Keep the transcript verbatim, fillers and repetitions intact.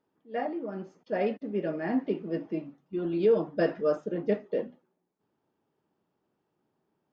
Lally once tried to be romantic with Giulio but was rejected.